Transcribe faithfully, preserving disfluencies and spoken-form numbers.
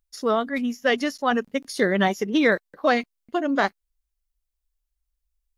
longer. He said, I just want a picture. And I said, here, quick, put him back.